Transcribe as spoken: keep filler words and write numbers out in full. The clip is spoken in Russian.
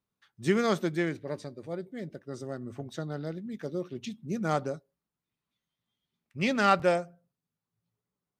девяносто девять процентов аритмии, так называемые функциональные аритмии, которых лечить не надо. Не надо.